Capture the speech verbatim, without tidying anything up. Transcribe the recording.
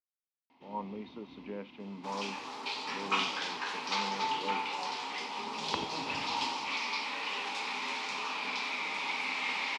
On Lisa's suggestion, Mo really is